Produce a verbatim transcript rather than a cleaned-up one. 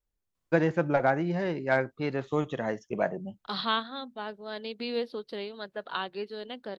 अगर ये सब लगा रही है या फिर सोच रहा है इसके बारे में? हाँ हाँ, बागवानी भी मैं सोच रही हूँ। मतलब आगे जो है ना, घर